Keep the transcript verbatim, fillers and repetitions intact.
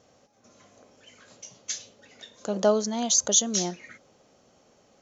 когда узнаешь скажи мне